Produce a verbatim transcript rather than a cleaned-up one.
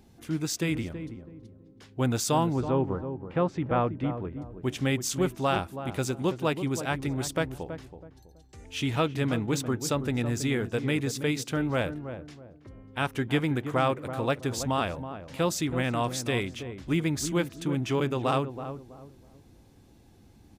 through the stadium. When the song was over, Kelsey bowed deeply, which made Swift laugh because it looked like he was acting respectful. She hugged him and whispered something in his ear that made his face turn red. After giving the crowd a collective smile, Kelsey ran off stage, leaving Swift to enjoy the loud